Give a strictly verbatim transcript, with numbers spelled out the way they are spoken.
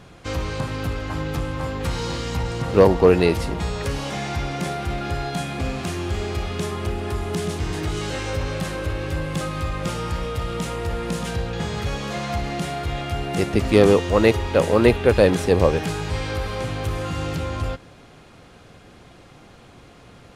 রং করে নিয়েছি। এতে কি হবে, অনেকটা অনেকটা টাইম সেভ হবে।